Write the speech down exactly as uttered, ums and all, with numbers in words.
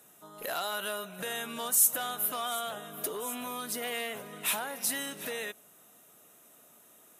या रब्बे मुस्तफा तू मुझे हज पे